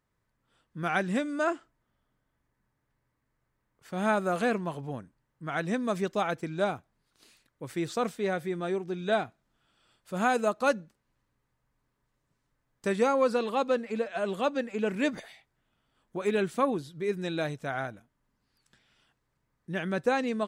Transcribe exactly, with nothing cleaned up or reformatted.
مع الهمة فهذا غير مغبون، مع الهمة في طاعة الله وفي صرفها فيما يرضي الله، فهذا قد تجاوز الغبن إلى الغبن إلى الربح وإلى الفوز بإذن الله تعالى. نعمتان